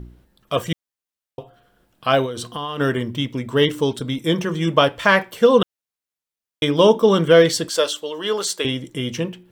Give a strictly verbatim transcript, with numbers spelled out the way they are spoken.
A few years ago, I was honored and deeply grateful to be interviewed by Pat Kilner, a local and very successful real estate agent